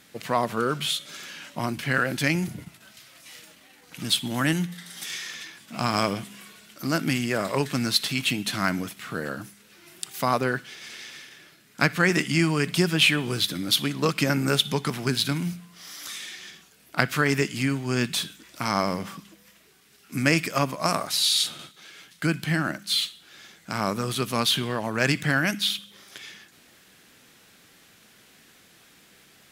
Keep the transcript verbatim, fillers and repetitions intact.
Proverbs on parenting this morning. Uh, let me uh, open this teaching time with prayer. Father, I pray that you would give us your wisdom as we look in this book of wisdom. I pray that you would uh, make of us good parents, uh, those of us who are already parents,